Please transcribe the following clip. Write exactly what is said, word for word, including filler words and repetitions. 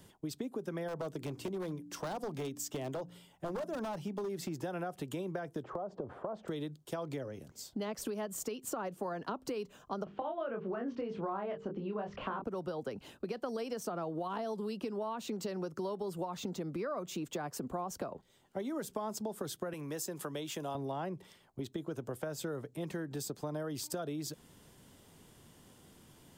We speak with the mayor about the continuing Travelgate scandal and whether or not he believes he's done enough to gain back the trust of frustrated Calgarians. Next, we head stateside for an update on the fallout of Wednesday's riots at the U S Capitol building. We get the latest on a wild week in Washington with Global's Washington Bureau Chief Jackson Proskow. Are you responsible for spreading misinformation online? We speak with a professor of interdisciplinary studies.